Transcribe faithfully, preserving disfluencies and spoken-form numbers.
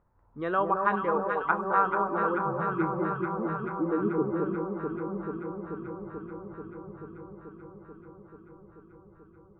ñalawma hande o asnano ina waɗi hulle ina liɗo